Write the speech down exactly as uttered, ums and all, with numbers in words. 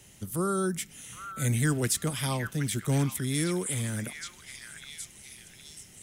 The Verge and hear what's go how things are going for you. And